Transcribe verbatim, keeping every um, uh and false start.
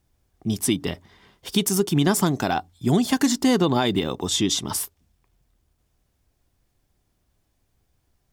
について引き続き皆さんからよんひゃくじ程度のアイデアを募集します。